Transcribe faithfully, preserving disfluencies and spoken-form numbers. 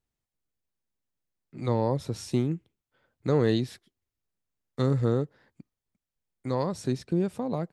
Nossa, sim. Não, é isso. Aham. Nossa, isso que eu ia falar.